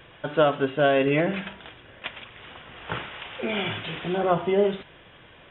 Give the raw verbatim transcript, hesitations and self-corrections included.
That's off the side here. Take the nut off the other side.